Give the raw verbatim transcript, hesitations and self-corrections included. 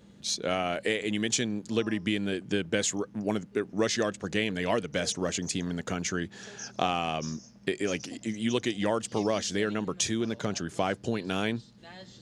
Uh, and you mentioned Liberty being the, the best, one of the rush yards per game. They are the best rushing team in the country. Um, it, like, if you look at yards per rush, they are number two in the country, five point nine.